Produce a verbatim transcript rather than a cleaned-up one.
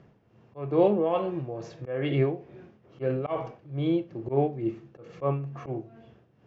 Although Ron was very ill, he allowed me to go with the film crew.